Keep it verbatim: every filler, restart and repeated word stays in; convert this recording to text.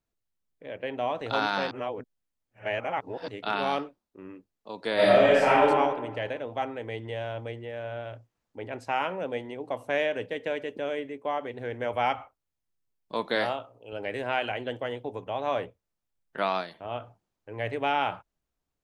Ở trên đó thì homestay à. nào vé đã đặt ngủ thì cũng à. ngon. Ừ. Ok. Rồi sau sau thì mình chạy tới Đồng Văn này, mình mình mình ăn sáng rồi mình uống cà phê rồi chơi chơi chơi chơi đi qua biển Huyền Mèo Vạc. Ok. Đó là ngày thứ hai là anh loanh quanh những khu vực đó thôi. Rồi. Đó. Ngày thứ ba